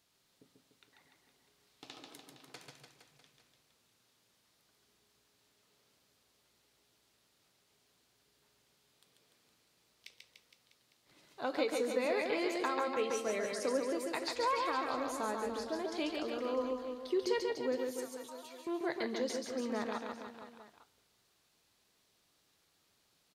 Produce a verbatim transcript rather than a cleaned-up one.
Okay, okay, so, so there is our base layer. So with this extra I have on the side, I'm just going to take a little Q-tip with over and just clean that up.